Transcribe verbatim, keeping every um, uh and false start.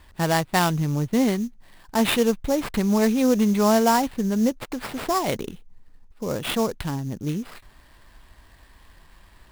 Had I found him within, I should have placed him where he would enjoy life in the midst of society, for a short time at least.